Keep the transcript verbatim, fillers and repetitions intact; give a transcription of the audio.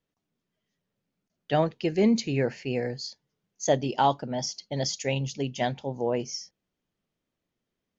"Don't give in to your fears," said the alchemist in a strangely gentle voice.